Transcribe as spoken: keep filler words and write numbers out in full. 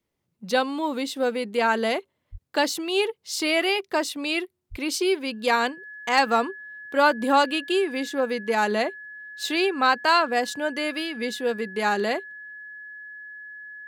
जम्मू विश्वविद्यालय कश्मीर शेर ए कश्मीर कृषि विज्ञान एवं प्रौद्योगिकी विश्वविद्यालय, श्री माता वैष्णो देवी विश्वविद्यालय,